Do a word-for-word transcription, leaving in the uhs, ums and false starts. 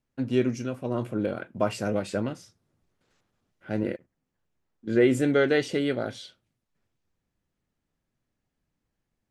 diğer ucuna falan fırlıyor başlar başlamaz. Hani Raze'in böyle şeyi var.